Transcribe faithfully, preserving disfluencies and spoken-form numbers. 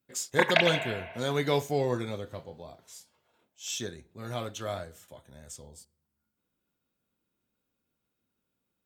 hit the blinker, and then we go forward another couple blocks. Shitty. Learn how to drive, fucking assholes.